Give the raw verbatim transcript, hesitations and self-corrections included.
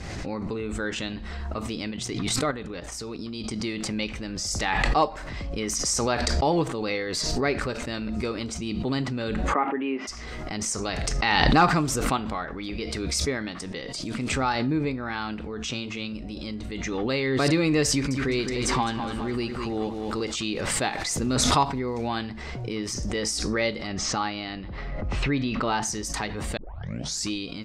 or blue version of the image that you started with. So what you need to do to make them stack up is select all of the layers, right click them, go into the blend mode properties, and select add. Now comes the fun part where you get to experiment a bit. You can try moving around or changing the individual layers. By doing this, you can create a ton of really cool glitchy effects. The most popular one is this red and cyan three D glasses type effect we'll see in